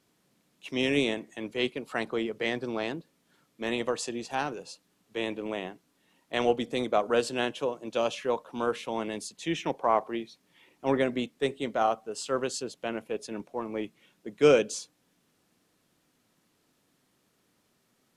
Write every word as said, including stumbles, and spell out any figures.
community and, and vacant, frankly, abandoned land. Many of our cities have this, abandoned land. And we'll be thinking about residential, industrial, commercial, and institutional properties. And we're going to be thinking about the services, benefits, and importantly, the goods